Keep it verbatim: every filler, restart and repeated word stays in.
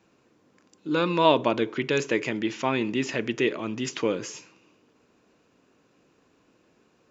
Learn more about the critters that can be found in this habitat on these tours.